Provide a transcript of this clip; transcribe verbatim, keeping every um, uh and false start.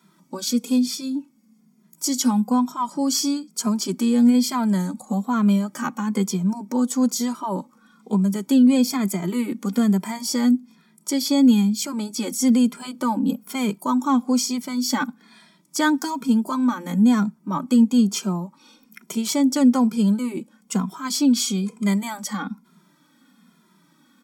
我是天希。自从光化呼吸重启 D N A 效能活化梅尔卡巴的节目播出之后，我们的订阅下载率不断的攀升。这些年，秀明姐致力推动免费光化呼吸分享，将高频光码能量铆定地球，提升振动频率，转化信息能量场。